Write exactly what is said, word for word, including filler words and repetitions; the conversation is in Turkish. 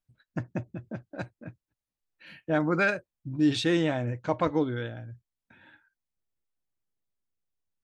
Yani bu da bir şey yani kapak oluyor yani.